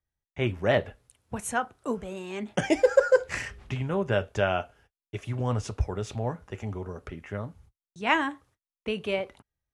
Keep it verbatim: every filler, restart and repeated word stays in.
Hey, Red. What's up, Oban? Do you know that uh, if you want to support us more, they can go to our Patreon? Yeah. They get